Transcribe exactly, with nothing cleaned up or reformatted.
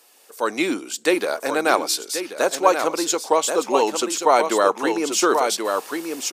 For news, data, and analysis. That's why companies across the globe subscribe to our premium service.